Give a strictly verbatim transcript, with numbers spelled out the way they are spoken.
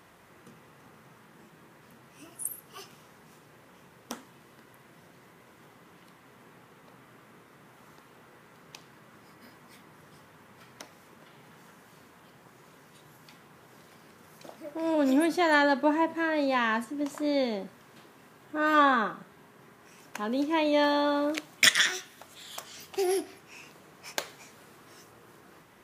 哦，你会下来了，不害怕了呀？是不是？啊，好厉害哟！